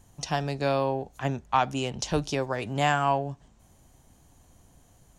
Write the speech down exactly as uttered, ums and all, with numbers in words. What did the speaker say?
time ago. I'm Avi in Tokyo right now.